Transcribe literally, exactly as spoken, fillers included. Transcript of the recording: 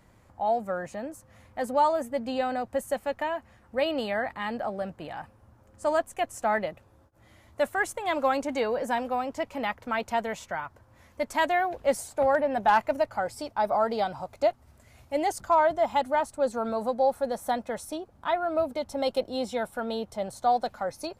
all versions, as well as the Diono Pacifica, Rainier, and Olympia. So let's get started. The first thing I'm going to do is I'm going to connect my tether strap. The tether is stored in the back of the car seat. I've already unhooked it. In this car, the headrest was removable for the center seat. I removed it to make it easier for me to install the car seat.